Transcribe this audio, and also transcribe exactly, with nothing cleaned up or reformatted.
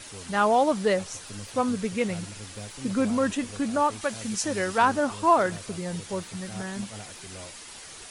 Now all of this, from the beginning, the good merchant could not but consider rather hard for the unfortunate man.